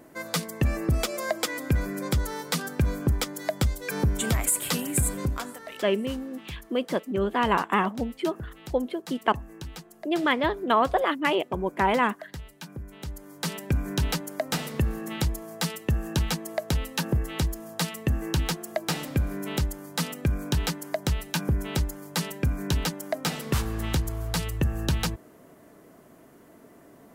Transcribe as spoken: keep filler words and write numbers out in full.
Đấy mình mình chợt nhớ ra là à hôm trước hôm trước đi tập, nhưng mà nhá nó rất là hay ở một cái là